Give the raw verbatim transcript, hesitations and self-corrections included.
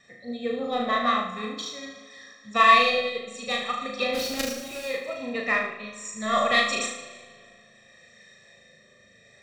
'ne jüngere Mama wünschen, weil sie dann auch mit ihr nicht mehr so viel wohin gegangen ist, ne? Oder sie ist